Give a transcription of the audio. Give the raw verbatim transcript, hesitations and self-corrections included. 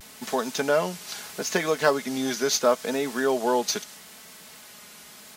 Important to know. Let's take a look how we can use this stuff in a real world situation.